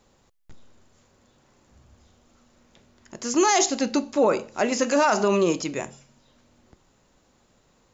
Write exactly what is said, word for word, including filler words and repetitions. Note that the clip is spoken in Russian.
а ты знаешь что ты тупой алиса гораздо умнее тебя